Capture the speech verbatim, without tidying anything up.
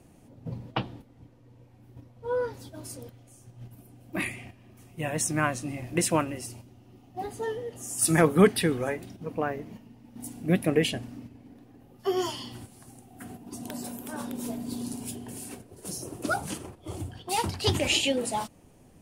Oh, it smells so nice. Yeah, it smells nice in here. This one is this one smell good too, right? Look like good condition. You have to take your shoes off.